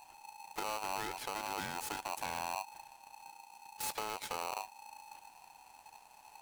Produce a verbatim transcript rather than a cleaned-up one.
Spiritual